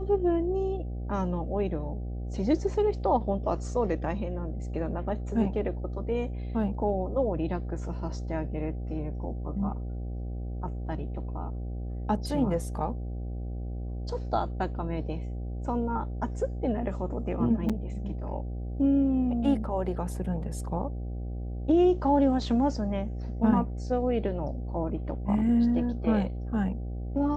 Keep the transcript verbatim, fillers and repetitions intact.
部分にあのオイルを施術する人は本当熱そうで大変なんですけど、流し続けることで、はいはい、こう脳をリラックスさせてあげるっていう効果があったりとか。熱いんですか？ちょっとあったかめです。そんな熱ってなるほどではないんですけど、うん、うんいい香りがするんですか？いい香りはしますね。ココナッツオイルの香りとかしてきて、はいはいはい、